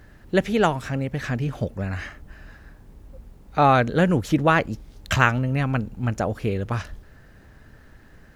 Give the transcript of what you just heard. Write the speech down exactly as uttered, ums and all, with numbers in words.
และพี่ลองครั้งนี้เป็นครั้งที่หกแล้วนะเออแล้วหนูคิดว่าอีกครั้งนึงเนี่ยมันมันจะโอเคหรือเปล่า